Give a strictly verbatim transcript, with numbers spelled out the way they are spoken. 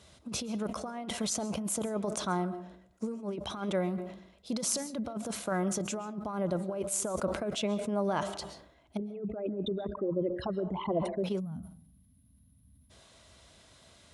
and he had reclined for some considerable time, gloomily pondering, he discerned above the ferns a drawn bonnet of white silk approaching from the left, and knew brightly directly that it covered the head of her he loved.